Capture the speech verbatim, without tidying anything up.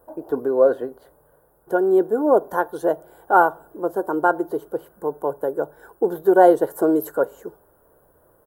I tu było żyć. To nie było tak, że a, bo co tam baby coś po, po, po tego ubzdurają, że chcą mieć kościół.